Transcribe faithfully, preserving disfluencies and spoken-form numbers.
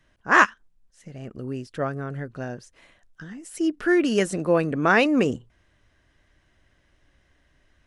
"Ah," said Aunt Louise, drawing on her gloves, "I see Prudy isn't going to mind me."